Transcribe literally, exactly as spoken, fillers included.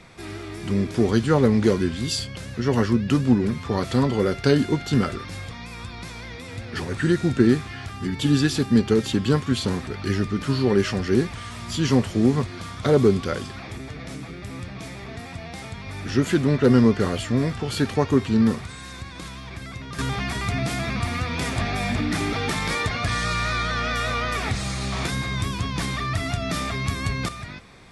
Donc pour réduire la longueur des vis, je rajoute deux boulons pour atteindre la taille optimale. J'aurais pu les couper, mais utiliser cette méthode c'est bien plus simple, et je peux toujours les changer, si j'en trouve, à la bonne taille. Je fais donc la même opération pour ces trois copines.